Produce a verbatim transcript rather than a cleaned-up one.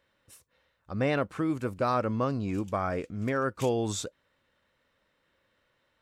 A man approved of God among you by miracles